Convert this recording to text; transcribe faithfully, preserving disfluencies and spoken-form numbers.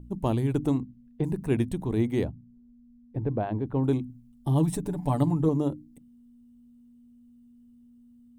പലയിടത്തും എന്റെ ക്രെഡിറ്റ് കുറയുകയാ. എന്റെ ബാങ്ക് അക്കൗണ്ടിൽ ആവശ്യത്തിന് പണമുണ്ടോന്ന്